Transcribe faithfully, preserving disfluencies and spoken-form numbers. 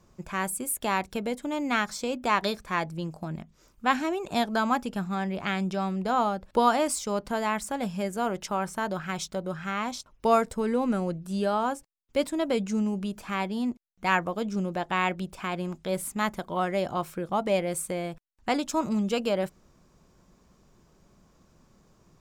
تأسیس کرد که بتونه نقشه دقیق تدوین کنه و همین اقداماتی که هانری انجام داد باعث شد تا در سال هزار و چهارصد و هشتاد و هشت بارتولومئو دیاز بتونه به جنوبی ترین، در واقع جنوب غربی ترین قسمت قاره آفریقا برسه، ولی چون اونجا گرفت